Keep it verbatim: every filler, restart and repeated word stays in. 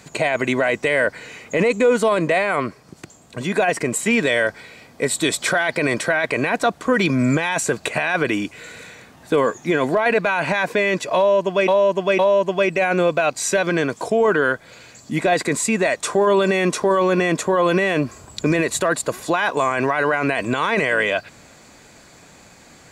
cavity right there. And it goes on down, as you guys can see there, it's just tracking and tracking. That's a pretty massive cavity. So, you know, right about half inch all the way, all the way, all the way down to about seven and a quarter. You guys can see that twirling in, twirling in, twirling in, and then it starts to flatline right around that nine area.